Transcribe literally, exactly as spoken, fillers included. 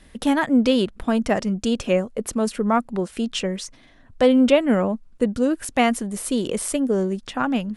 I cannot indeed point out in detail its most remarkable features, but in general, the blue expanse of the sea is singularly charming.